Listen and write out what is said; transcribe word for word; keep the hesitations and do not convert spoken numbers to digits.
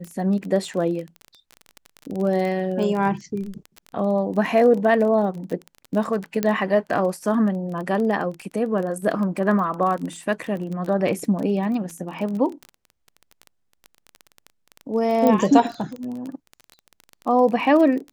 السميك ده شوية. و ايوه عارفة. اه وبحاول بقى اللي هو بت- باخد كده حاجات اوصاها من مجلة او كتاب والزقهم كده مع بعض، مش فاكرة الموضوع ده اسمه ايه يعني بس بحبه. ده وعندي تحفة. اه بحاول